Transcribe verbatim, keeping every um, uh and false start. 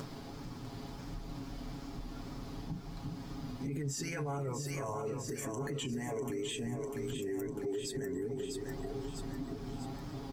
You can see a lot of, see a lot of if you look at your navigation, navigation reports menu.